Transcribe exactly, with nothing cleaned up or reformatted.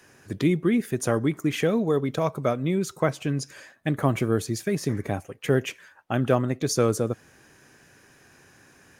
The Debrief, it's our weekly show where we talk about news, questions, and controversies facing the Catholic Church. I'm Dominic D'Souza.